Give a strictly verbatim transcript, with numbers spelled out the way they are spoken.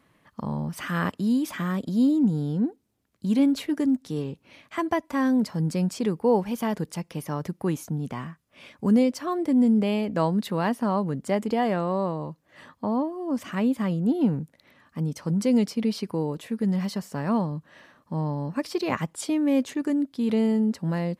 어, 사이사이 님. 이른 출근길, 한바탕 전쟁 치르고 회사 도착해서 듣고 있습니다. 오늘 처음 듣는데 너무 좋아서 문자 드려요. 어, 사이사이 님. 아니, 전쟁을 치르시고 출근을 하셨어요. 어, 확실히 아침에 출근길은 정말